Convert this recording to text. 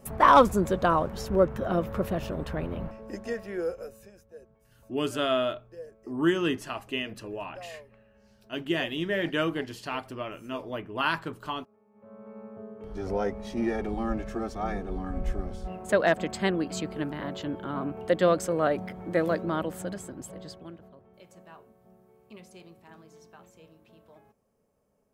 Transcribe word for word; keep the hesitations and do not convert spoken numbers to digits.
Thousands of dollars worth of professional training. It gives you a, a sense that was a really tough game to watch. Again, Ime Udoka just talked about it, no, like lack of content. Just like she had to learn to trust, I had to learn to trust. So after ten weeks, you can imagine, um, the dogs are like, they're like model citizens. They're just wonderful. It's about, you know, saving families. It's about saving people.